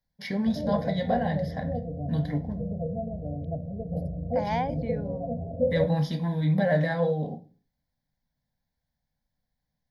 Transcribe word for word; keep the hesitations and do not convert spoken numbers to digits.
Filme ensinou a fazer baralho, sabe? No truco. Sério? Eu consigo embaralhar o